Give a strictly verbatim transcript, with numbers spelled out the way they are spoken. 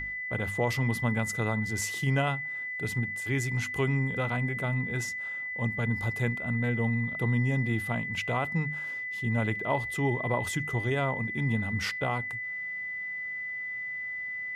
Bei der Forschung muss man ganz klar sagen, es ist China, das mit riesigen Sprüngen da reingegangen ist. Und bei den Patentanmeldungen dominieren die Vereinigten Staaten. China legt auch zu, aber auch Südkorea und Indien haben stark